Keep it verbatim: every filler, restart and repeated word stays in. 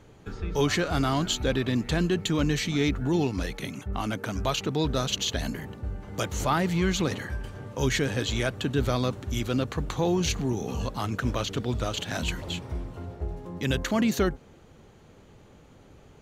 OSHA announced that it intended to initiate rulemaking on a combustible dust standard. But five years later, OSHA has yet to develop even a proposed rule on combustible dust hazards. In a twenty thirteen